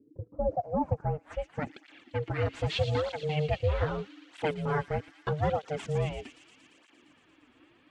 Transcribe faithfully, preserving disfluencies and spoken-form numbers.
It was a great secret, and perhaps I should not have named it now, said Margaret, a little dismayed.